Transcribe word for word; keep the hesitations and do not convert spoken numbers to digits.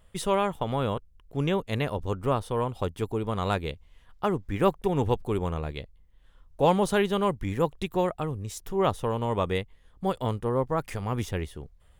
বিচৰাৰ সময়ত কোনেও এনে অভদ্ৰ আচৰণ সহ্য কৰিব নালাগে আৰু বিৰক্ত অনুভৱ কৰিব নালাগে। কৰ্মচাৰীজনৰ বিৰক্তিকৰ আৰু নিষ্ঠুৰ আচৰণৰ বাবে মই অন্তৰৰ পৰা ক্ষমা বিচাৰিছোঁ।